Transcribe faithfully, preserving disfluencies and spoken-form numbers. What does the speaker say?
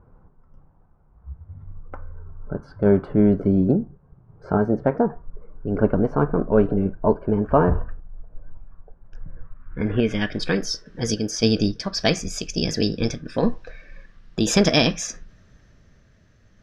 Let's go to the size inspector. You can click on this icon, or you can do Alt Command five. And here's our constraints. As you can see, the top space is sixty as we entered before. The center X